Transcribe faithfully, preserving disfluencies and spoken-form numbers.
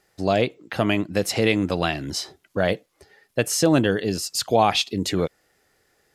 light coming that's hitting the lens, right? That cylinder is squashed into a